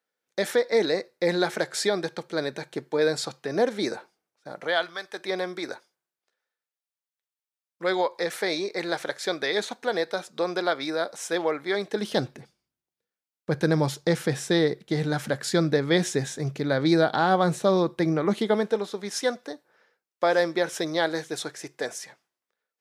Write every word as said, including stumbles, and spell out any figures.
F L es la fracción de estos planetas que pueden sostener vida. O sea, realmente tienen vida. Luego F I es la fracción de esos planetas donde la vida se volvió inteligente. Pues tenemos F C, que es la fracción de veces en que la vida ha avanzado tecnológicamente lo suficiente para enviar señales de su existencia.